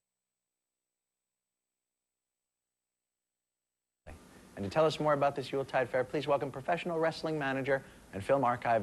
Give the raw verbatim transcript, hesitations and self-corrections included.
And to tell us more about this Yuletide Fair, please welcome professional wrestling manager and film archive